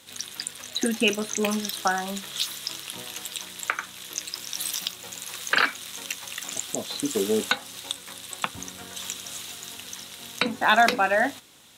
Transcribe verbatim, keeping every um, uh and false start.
Two tablespoons is fine. That smells super good. Let's add our butter.